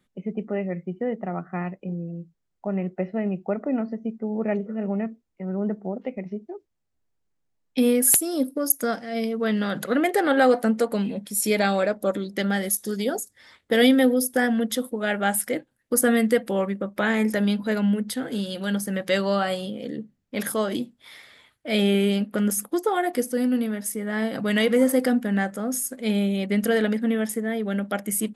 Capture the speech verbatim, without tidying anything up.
ese tipo de ejercicio, de trabajar eh, con el peso de mi cuerpo. Y no sé si tú realizas alguna, algún deporte, ejercicio. Eh, sí, justo. Eh, bueno, realmente no lo hago tanto como quisiera ahora por el tema de estudios, pero a mí me gusta mucho jugar básquet, justamente por mi papá, él también juega mucho y bueno, se me pegó ahí el, el hobby. Eh, cuando, justo ahora que estoy en la universidad, bueno, hay veces hay campeonatos eh, dentro de la misma universidad y bueno, participo